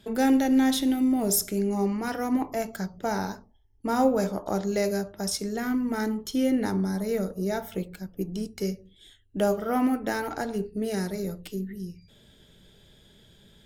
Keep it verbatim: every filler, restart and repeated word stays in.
Uganda National Mosque ng'om maromo eka apar ma oweko od lega pa cilam mantie namba ariyo i Afrika pidite dok romo dano alip mia ariyo ki wiye.